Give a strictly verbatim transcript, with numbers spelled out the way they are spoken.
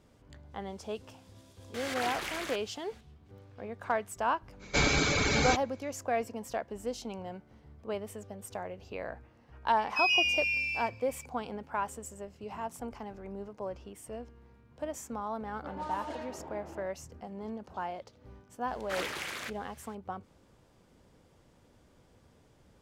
And then take your layout foundation or your cardstock. Go ahead with your squares. You can start positioning them the way this has been started here. A uh, helpful tip at this point in the process is if you have some kind of removable adhesive, put a small amount on the back of your square first and then apply it. So that way you don't accidentally bump